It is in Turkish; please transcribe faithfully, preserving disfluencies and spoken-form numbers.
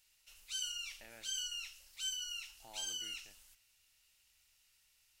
Evet. Pahalı bir ülke.